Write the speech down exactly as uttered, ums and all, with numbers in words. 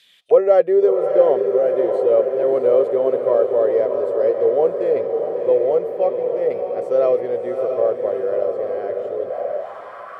What did I do that was dumb? What did I do? So, everyone knows, going to card party after this, right? The one thing, the one fucking thing I said I was going to do for card party, right? I was going to actually